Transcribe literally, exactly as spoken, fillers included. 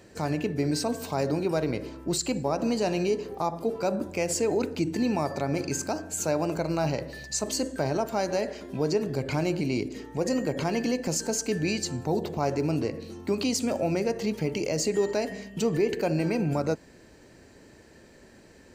खाने के बेमिसाल फ़ायदों के बारे में। उसके बाद में जानेंगे आपको कब, कैसे और कितनी मात्रा में इसका सेवन करना है। सबसे पहला फ़ायदा है वज़न घटाने के लिए। वज़न घटाने के लिए खसखस के बीज बहुत फ़ायदेमंद है क्योंकि इसमें ओमेगा थ्री फैटी एसिड होता है जो वेट करने में मदद